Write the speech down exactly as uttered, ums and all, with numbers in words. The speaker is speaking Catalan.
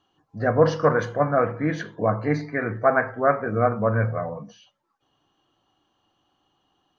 Llavors correspon als fills o aquells que el fan actuar de donar bones raons.